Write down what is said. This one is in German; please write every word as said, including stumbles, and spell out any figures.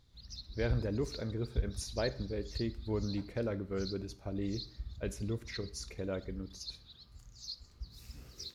Während der Luftangriffe im Zweiten Weltkrieg wurden die Kellergewölbe des Palais als Luftschutzkeller genutzt.